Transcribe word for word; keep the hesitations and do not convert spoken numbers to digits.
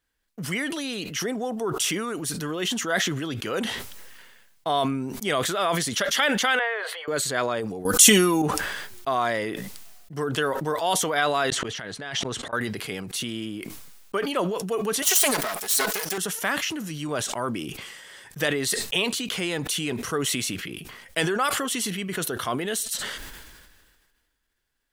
weirdly, during World War Two, it was the relations were actually really good. Um, you know, because obviously China, China is the U S's ally in World War Two. Uh, we're there. We're also allies with China's Nationalist Party, the K M T. But you know what, what? What's interesting about this is that there's a faction of the U S Army that is anti-K M T and pro-C C P, and they're not pro-C C P because they're communists.